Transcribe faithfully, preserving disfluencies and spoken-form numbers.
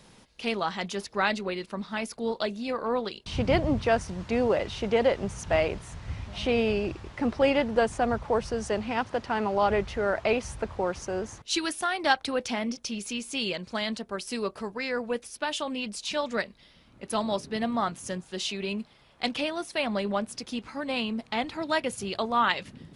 Kayla had just graduated from high school a year early. She didn't just do it, she did it in spades. She completed the summer courses in half the time allotted to her, aced the courses. She was signed up to attend T C C and planned to pursue a career with special needs children. It's almost been a month since the shooting, and Kayla's family wants to keep her name and her legacy alive.